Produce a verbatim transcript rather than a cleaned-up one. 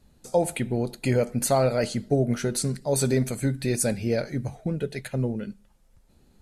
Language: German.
Aufgebot gehörten zahlreiche Bogenschützen, außerdem verfügte sein Heer über hunderte Kanonen.